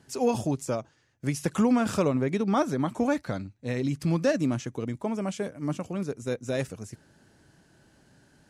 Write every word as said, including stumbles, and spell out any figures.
צאו החוצה, ויסתכלו מהחלון ויגידו, מה זה, מה קורה כאן? להתמודד עם מה שקורה. במקום זה, מה, ש... מה שאנחנו רואים, זה, זה, זה ההפך. זה...